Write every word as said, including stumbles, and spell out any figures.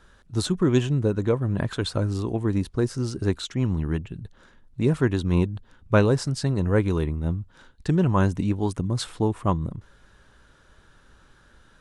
The supervision that the government exercises over these places is extremely rigid. The effort is made, by licensing and regulating them, to minimize the evils that must flow from them.